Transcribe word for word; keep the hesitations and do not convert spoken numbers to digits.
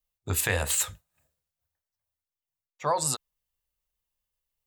the fifth. Charles is